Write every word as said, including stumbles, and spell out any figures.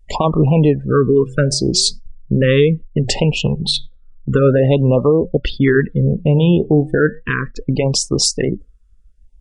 comprehended verbal offences, nay, intentions, though they had never appeared in any overt act against the state.